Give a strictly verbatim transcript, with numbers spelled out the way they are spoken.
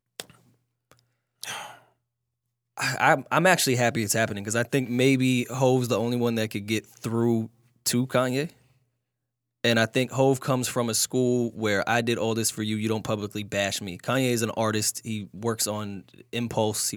I, I'm actually happy it's happening because I think maybe Hove's the only one that could get through to Kanye. And I think Hove comes from a school where I did all this for you. You don't publicly bash me. Kanye is an artist. He works on impulse. He